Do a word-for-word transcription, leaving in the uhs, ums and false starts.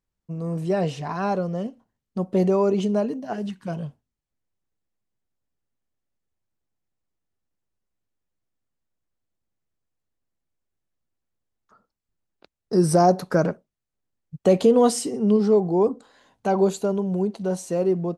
não viajaram, né? Não perdeu a originalidade, cara. Exato, cara. Até quem não, assi- não jogou, tá gostando muito da série.